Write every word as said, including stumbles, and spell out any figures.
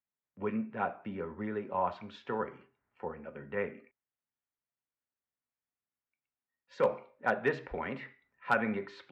Wouldn't that be a really awesome story for another day? So, at this point, having explored